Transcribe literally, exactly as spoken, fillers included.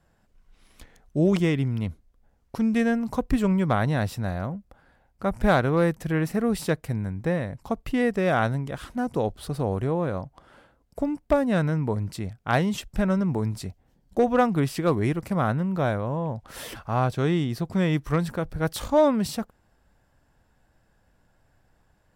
오예림님, 쿤디는 커피 종류 많이 아시나요? 카페 아르바이트를 새로 시작했는데 커피에 대해 아는 게 하나도 없어서 어려워요. 콤파냐는 뭔지, 아인슈페너는 뭔지, 꼬부랑 글씨가 왜 이렇게 많은가요? 아, 저희 이석훈의 이 브런치 카페가 처음 시작